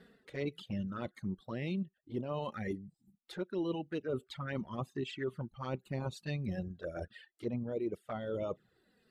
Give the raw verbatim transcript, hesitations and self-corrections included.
Okay, cannot complain. You know, I took a little bit of time off this year from podcasting and uh, getting ready to fire up